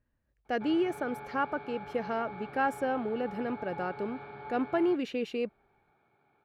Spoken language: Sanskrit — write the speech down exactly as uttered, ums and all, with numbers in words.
तदीयसंस्थापकेभ्यः विकास मूलधनं प्रदातुं कम्पनी विशेषे